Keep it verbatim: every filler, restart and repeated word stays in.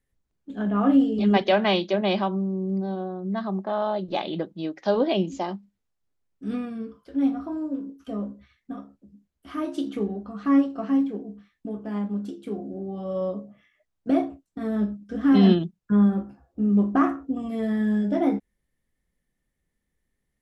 Ở đó thì Nhưng mà chỗ này chỗ này không, ờ, nó không có dạy được nhiều thứ hay sao? ừm, chỗ này nó không kiểu, nó hai chị chủ, có hai có hai chủ, một là một chị chủ ờ, bếp, ờ, thứ hai là Ừ. ờ, một bác ờ, rất là